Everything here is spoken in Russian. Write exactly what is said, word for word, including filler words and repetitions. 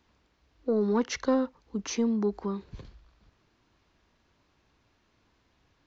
умочка учим буквы